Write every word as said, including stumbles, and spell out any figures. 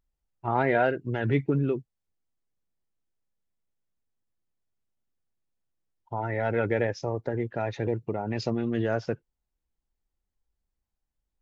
हाँ यार, मैं भी कुछ लोग। हाँ यार, अगर ऐसा होता कि काश अगर पुराने समय में जा सक